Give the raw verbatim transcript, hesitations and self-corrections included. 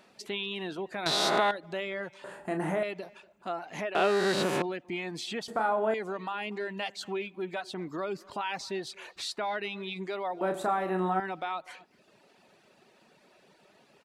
sixteen is we'll kind of start there and head uh, head over to Philippians. Just by way of reminder, next week we've got some growth classes starting. You can go to our website and learn about